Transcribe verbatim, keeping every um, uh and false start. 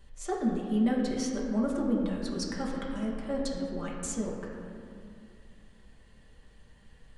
Suddenly he noticed that one of the windows was covered by a curtain of white silk.